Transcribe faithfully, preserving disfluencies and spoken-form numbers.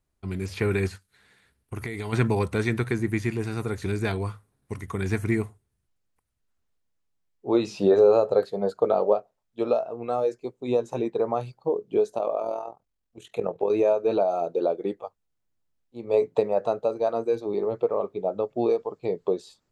También es chévere eso. Porque digamos en Bogotá siento que es difícil esas atracciones de agua, porque con ese frío. Uy, sí, esas atracciones con agua. Yo la, una vez que fui al Salitre Mágico, yo estaba, uy, que no podía de la, de la gripa. Y me tenía tantas ganas de subirme, pero al final no pude porque pues